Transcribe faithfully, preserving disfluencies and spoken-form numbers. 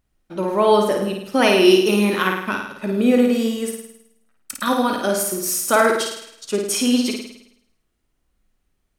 the roles that we play in our co- communities. I want us to search strategic